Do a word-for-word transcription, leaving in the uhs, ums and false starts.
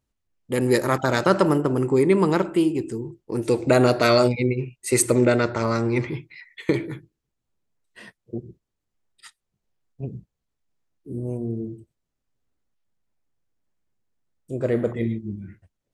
Dan bi- rata-rata teman-temanku ini mengerti gitu untuk dana talang ini, sistem dana talang ini. Hmm, ngeribetin juga.